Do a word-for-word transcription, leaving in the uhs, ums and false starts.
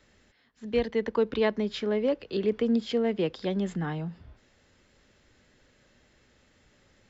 сбер ты такой приятный человек или ты не человек я не знаю